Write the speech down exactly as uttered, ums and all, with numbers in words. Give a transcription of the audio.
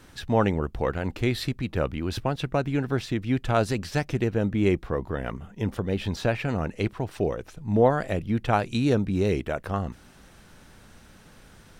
This morning report on K C P W is sponsored by the University of Utah's Executive M B A program. Information session on April fourth. More at utah e m b a dot com.